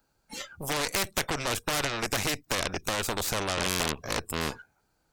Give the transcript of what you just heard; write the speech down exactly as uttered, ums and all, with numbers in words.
Voi että kun ne olisi painanut niitä hittejä, niin toi olisi ollut sellainen, mm. että...